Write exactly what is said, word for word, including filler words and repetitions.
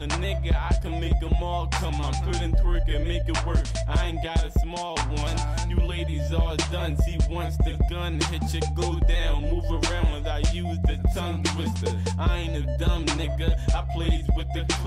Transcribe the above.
A nigga, I can make them all come. I'm putting twerk and make it work. I ain't got a small one. You ladies all done. See, once the gun hit you, go down. Move around as I use the tongue twister. I ain't a dumb nigga. I plays with the